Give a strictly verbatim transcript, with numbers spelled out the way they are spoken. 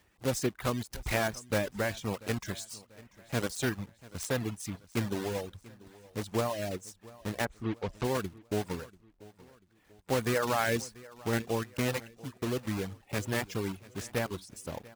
Thus it comes to pass that rational interests have a certain ascendancy in the world, as well as an absolute authority over it. For they arise where an organic equilibrium has naturally established itself.